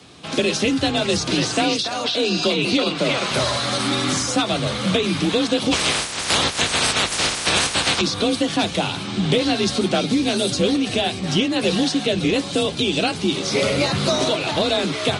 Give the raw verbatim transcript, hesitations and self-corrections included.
Presentan a Despistaos en concierto. Sábado, veintidós de junio. Discos de Jaca. Ven a disfrutar de una noche única llena de música en directo y gratis. Colaboran